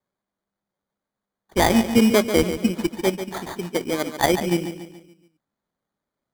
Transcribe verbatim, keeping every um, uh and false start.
Kleinkinder denken, sie könnten sich hinter ihren eigenen